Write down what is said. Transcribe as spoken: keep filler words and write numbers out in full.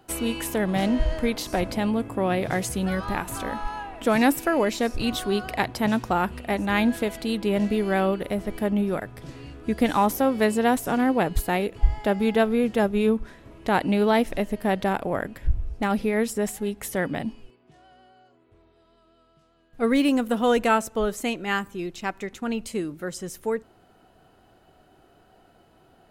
This week's sermon, preached by Tim LaCroix, our senior pastor. Join us for worship each week at ten o'clock at nine fifty D N B Road, Ithaca, New York. You can also visit us on our website, w w w dot new life ithaca dot org. Now here's this week's sermon. A reading of the Holy Gospel of Saint Matthew, chapter twenty-two, verses fourteen.